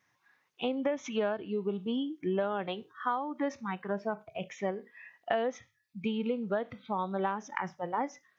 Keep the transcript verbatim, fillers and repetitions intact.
In this year, you will be learning how this Microsoft Excel is dealing with formulas as well as